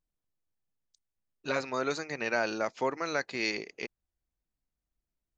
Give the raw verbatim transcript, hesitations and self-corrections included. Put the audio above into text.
Las modelos en general, la forma en la que